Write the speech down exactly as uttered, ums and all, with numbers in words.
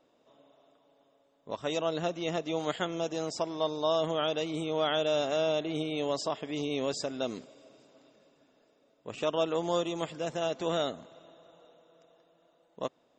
وخير الهدي هدي محمد صلى الله عليه وعلى آله وصحبه وسلم، وشر الأمور محدثاتها،